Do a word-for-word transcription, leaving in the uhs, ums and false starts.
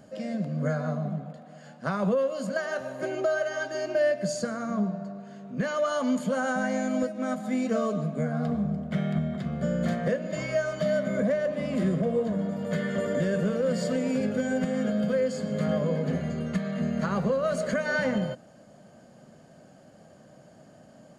Round. I was laughing but I didn't make a sound. Now I'm flying with my feet on the ground. And me, I never had me a home, never sleeping in a place of my own. I was crying